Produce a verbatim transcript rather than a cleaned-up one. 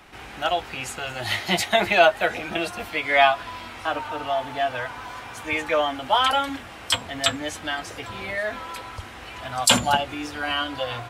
metal pieces, and it took me about thirty minutes to figure out how to put it all together. So these go on the bottom, and then this mounts to here, and I'll slide these around to